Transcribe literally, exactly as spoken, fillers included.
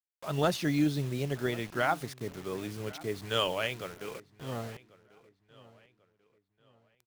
unless you're using the integrated graphics capabilities, in which case, no, I ain't gonna do it. Right.